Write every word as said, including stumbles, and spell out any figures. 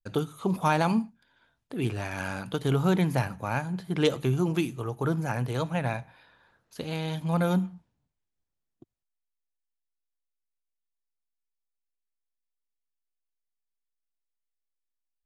tôi không khoái lắm. Tại vì là tôi thấy nó hơi đơn giản quá. Thì liệu cái hương vị của nó có đơn giản như thế không, hay là sẽ ngon hơn?